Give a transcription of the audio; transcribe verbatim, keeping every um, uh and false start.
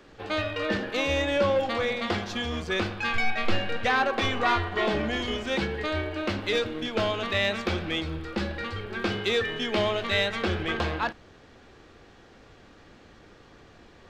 Any old way you choose it, gotta be rock roll music. If you wanna dance with me, if you wanna dance with me. I